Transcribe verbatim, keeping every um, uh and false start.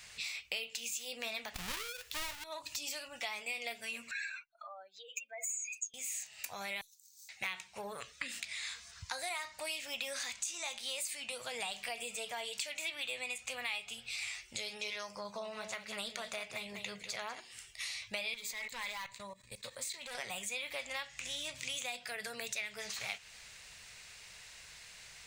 Eighty C मैंने बताया कि हम चीज़ों को मैं गाने लग गई हूँ। और ये थी बस चीज़। और मैं आपको, अगर आपको ये वीडियो अच्छी लगी है, इस वीडियो को लाइक कर दीजिएगा। ये छोटी सी वीडियो मैंने इसलिए बनाई थी, जो इन लोगों को मतलब कि नहीं पता है इतना यूट्यूब का, मैंने रिसर्च मारे आप लोगों के, तो इस वीडियो को लाइक ज़रूर कर देना। प्लीज़ प्लीज़ लाइक कर दो, मेरे चैनल को सब्सक्राइब